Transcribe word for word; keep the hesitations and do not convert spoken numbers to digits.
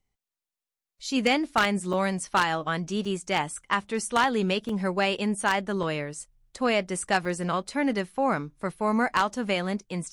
She then finds Lauren's file on Dee Dee's desk. After slyly making her way inside the lawyers, Toya discovers an alternative forum for former Altovalent inst-